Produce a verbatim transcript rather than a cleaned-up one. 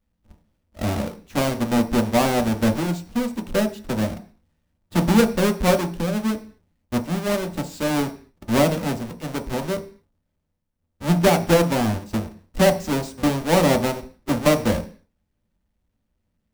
uh, trying to make them viable, but here's, here's the catch to that. To be a third-party candidate, if you wanted to say run as an independent, you've got deadlines, and Texas, being one of them, is Monday.